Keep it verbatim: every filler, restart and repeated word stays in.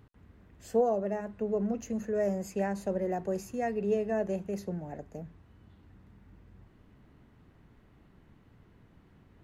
Su obra tuvo mucha influencia sobre la poesía griega desde su muerte.